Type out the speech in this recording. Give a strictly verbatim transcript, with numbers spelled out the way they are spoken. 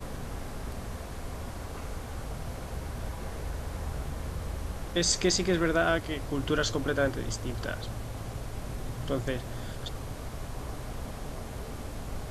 Es que sí que es verdad que culturas completamente distintas. Entonces,